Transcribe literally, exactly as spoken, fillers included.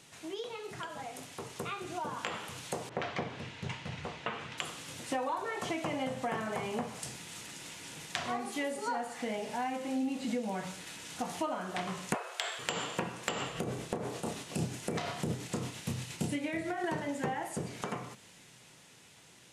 Read and color and draw. So while my chicken is browning, I'm just dusting. I think you need to do more. Go full on, buddy. So here's my lemon zest.